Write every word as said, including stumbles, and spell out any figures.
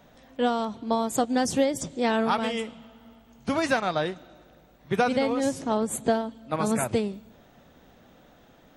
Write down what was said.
र म सपना श्रेष्ठ यहाँहरुमा हामी दुवै जनालाई बिदा दिनुहोस्। नमस्ते।